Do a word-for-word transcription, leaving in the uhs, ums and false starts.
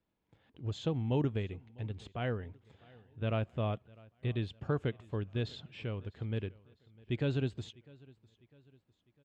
It was so motivating and inspiring that I thought it is perfect for this show, The Committed, because it is the